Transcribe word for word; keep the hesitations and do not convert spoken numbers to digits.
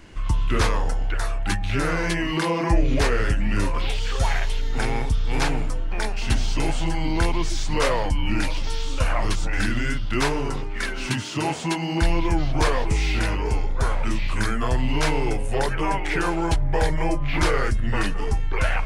Down. The gang love the wag niggas. Uh-uh. She Sosa love the slouch niggas. Let's get it done. She Sosa love the rap shit. The green I love. I don't care about no black nigga.